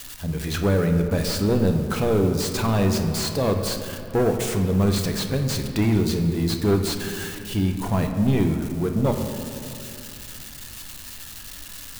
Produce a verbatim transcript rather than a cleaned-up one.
and of his wearing the best linen, clothes, ties and studs, bought from the most expensive dealers in these goods, he quite knew would not